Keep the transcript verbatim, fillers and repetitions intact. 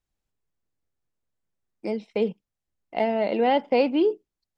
الف. آه الولد فادي.